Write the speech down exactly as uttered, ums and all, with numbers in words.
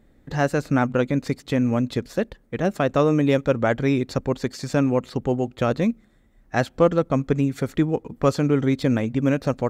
It has a Snapdragon six gen one chipset. It has five thousand milliamp hour battery. It supports sixty-seven watt Superbook charging. As per the company, fifty percent will reach in ninety minutes and